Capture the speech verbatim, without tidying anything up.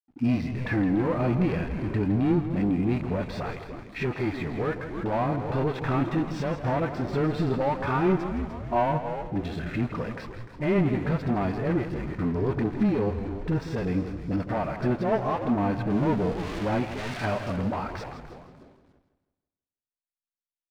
Easy to turn your idea into a new and unique website. Showcase your work, blog, publish content, sell products and services of all kinds, all in just a few clicks. And you can customize everything from the look and feel to the settings and the products. And it's all optimized for mobile right out of the box.